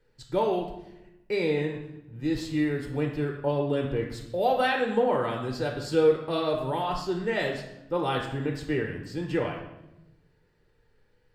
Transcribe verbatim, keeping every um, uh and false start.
gold in this year's Winter Olympics. All that and more on this episode of Ross and Nez, the live stream experience. Enjoy.